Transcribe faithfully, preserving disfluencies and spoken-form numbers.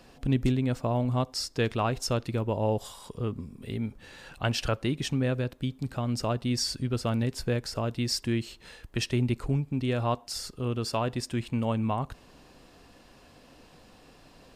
Building-Erfahrung hat, der gleichzeitig aber auch ähm, eben einen strategischen Mehrwert bieten kann, sei dies über sein Netzwerk, sei dies durch bestehende Kunden, die er hat, oder sei dies durch einen neuen Markt.